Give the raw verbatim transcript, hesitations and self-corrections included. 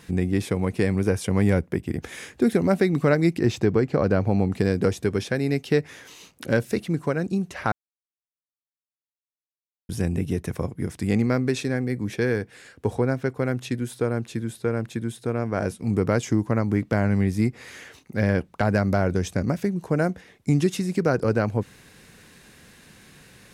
زندگی شما که امروز از شما یاد بگیریم. دکتر، من فکر میکنم یک اشتباهی که آدم ها ممکنه داشته باشن اینه که فکر میکنن این ت... زندگی اتفاق بیفته. یعنی من بشینم یه گوشه با خودم فکر کنم چی دوست دارم چی دوست دارم چی دوست دارم و از اون به بعد شروع کنم با یک برنامه‌ریزی قدم برداشتن. من فکر میکنم اینجا چیزی که بعد آدم ها